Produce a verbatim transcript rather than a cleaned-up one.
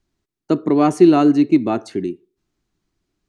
तब प्रवासी लाल जी की बात छिड़ी।